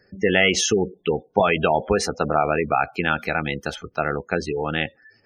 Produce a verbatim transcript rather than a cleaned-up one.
De lei sotto, poi dopo è stata brava Rybakina chiaramente a sfruttare l'occasione